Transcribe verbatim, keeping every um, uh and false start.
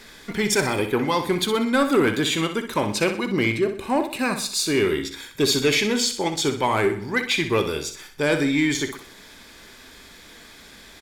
I'm Peter Haddock and welcome to another edition of the Content with Media podcast series. This edition is sponsored by Ritchie Brothers. They're the used equipment